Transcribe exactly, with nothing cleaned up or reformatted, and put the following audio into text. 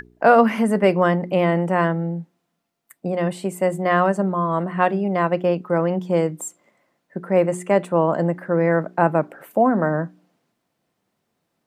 oh, is a big one. And, um, you know, she says, now as a mom, how do you navigate growing kids who crave a schedule in the career of, of a performer